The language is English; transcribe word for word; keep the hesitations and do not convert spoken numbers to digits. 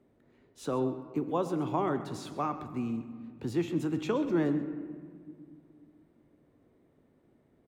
So it wasn't hard to swap the positions of the children.